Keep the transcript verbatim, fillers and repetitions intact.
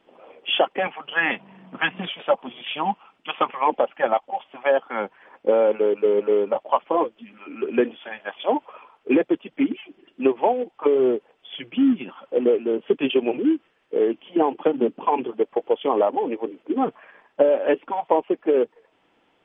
chacun voudrait rester sur sa position, tout simplement parce qu'il y a la course vers euh, le, le, le, la croissance, l'industrialisation. Les petits pays ne vont que subir le, le, cette hégémonie euh, qui est en train de prendre des proportions à l'avant au niveau du climat. Euh, est-ce que vous pensez que